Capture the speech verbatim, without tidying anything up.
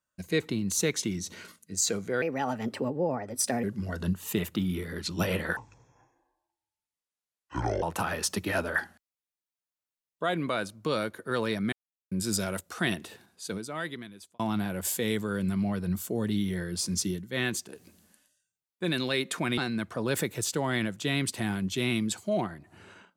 The fifteen sixties is so very relevant to a war that started more than fifty years later. It all ties together. Breidenbach's book, Early Americans, is out of print, so his argument has fallen out of favor in the more than forty years since he advanced it. Then in late twenty ten, the prolific historian of Jamestown, James Horn,